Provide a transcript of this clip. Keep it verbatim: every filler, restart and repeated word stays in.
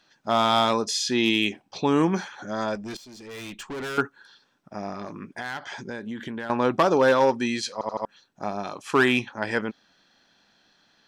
Uh, let's see, Plume. Uh, this is a Twitter um, app that you can download. By the way, all of these are uh, free. I haven't